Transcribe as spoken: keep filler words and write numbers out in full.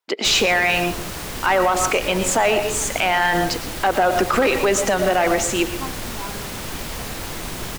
sharing ayahuasca insights and about the great wisdom that I received.